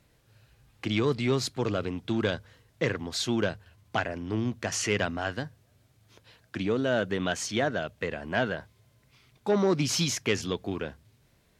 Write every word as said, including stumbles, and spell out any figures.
¿Crió Dios por la ventura hermosura para nunca ser amada? Crióla demasiada, pero a nada. ¿Cómo decís que es locura?